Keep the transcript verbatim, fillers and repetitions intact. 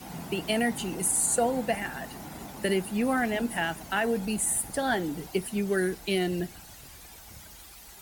The energy is so bad that if you are an empath, I would be stunned if you were in